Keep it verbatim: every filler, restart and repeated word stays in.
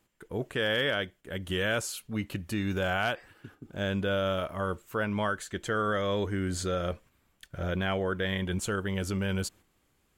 okay, I, I guess we could do that. And uh, our friend Mark Scaturo, who's uh, uh, now ordained and serving as a minister,